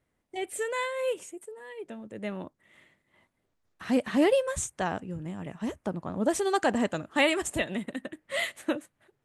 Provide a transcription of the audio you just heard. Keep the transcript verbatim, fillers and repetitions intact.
切ない切ないと思って、でも、はや、流行りましたよね、あれ。流行ったのかな、私の中で流行ったの。流行りましたよね。そうそう。